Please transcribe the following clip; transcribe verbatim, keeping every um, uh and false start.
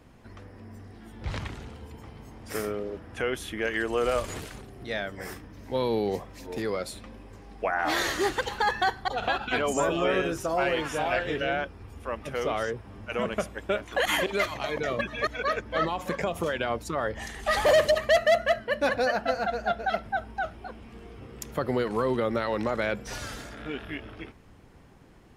So, Toast, you got your load out? Yeah, I'm ready. Whoa, T O S. Wow. You know what? Load is I expected that from Toast. I'm sorry. I don't expect that from you. No, I know. I'm off the cuff right now. I'm sorry. Fucking went rogue on that one. My bad.